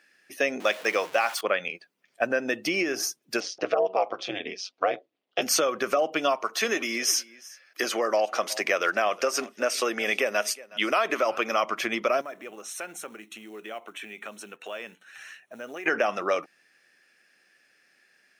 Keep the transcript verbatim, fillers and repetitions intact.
thing, like they go, that's what I need. And then the D is just develop opportunities, right? And so developing opportunities is where it all comes together. Now, it doesn't necessarily mean, again, that's you and I developing an opportunity, but I might be able to send somebody to you where the opportunity comes into play and, and then later down the road.